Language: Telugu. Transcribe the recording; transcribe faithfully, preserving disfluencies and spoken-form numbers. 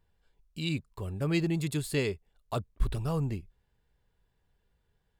ఈ కొండ మీది నుంచి చూస్తే అద్భుతంగా ఉంది!